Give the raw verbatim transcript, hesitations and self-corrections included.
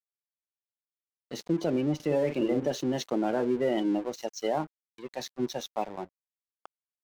Hezkuntza Ministerioarekin lehentasunezko norabideen negoziatzea, irakaskuntza esparruan.